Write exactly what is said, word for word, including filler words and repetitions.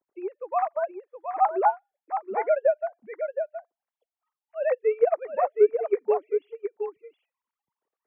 तीस बाबा तीस बाबा बिगड़ जाता बिगड़ जाता। अरे दिया बेटा दिया, ये कोशिश ये कोशिश